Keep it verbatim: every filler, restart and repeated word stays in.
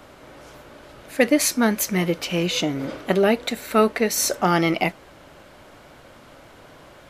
For this month's meditation, I'd like to focus on an exercise